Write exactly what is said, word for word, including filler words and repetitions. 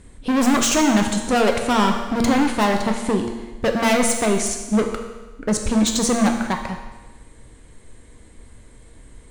He was not strong enough to throw it far, and it only fell at her feet, but Mary's face looked as pinched as a nutcracker.